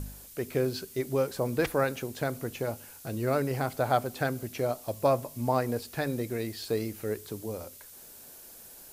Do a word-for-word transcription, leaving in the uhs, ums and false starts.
because it works on differential temperature, and you only have to have a temperature above minus ten degrees C for it to work.